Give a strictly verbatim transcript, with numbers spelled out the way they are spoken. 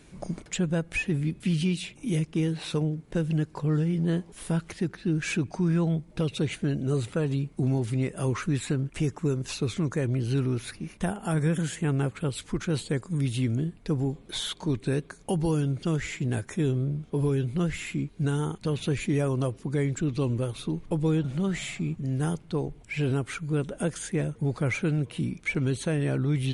Trzeba przewidzieć, jakie są pewne kolejne fakty, które szykują to, cośmy nazwali umownie Auschwitzem, piekłem w stosunkach międzyludzkich. Ta agresja na przykład współczesna, jak widzimy, to był skutek obojętności na Krym, obojętności na to, co się działo na pograniczu Donbasu, obojętności na to, że na przykład akcja Łukaszenki przemycania ludzi